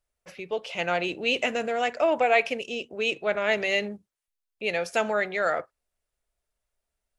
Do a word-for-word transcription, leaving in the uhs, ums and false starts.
people cannot eat wheat. And then they're like, oh, but I can eat wheat when I'm in, you know, somewhere in Europe.